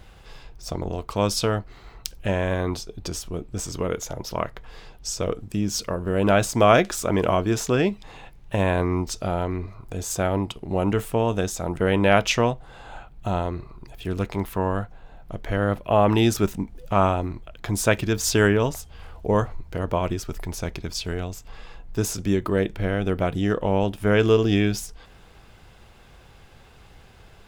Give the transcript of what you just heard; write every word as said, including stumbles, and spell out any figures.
So I'm a little closer, and just this is what it sounds like. So these are very nice mics, I mean, obviously, and um, they sound wonderful. They sound very natural. Um, if you're looking for a pair of Omnis with um, consecutive serials, or a pair of bodies with consecutive serials, this would be a great pair. They're about a year old, very little use.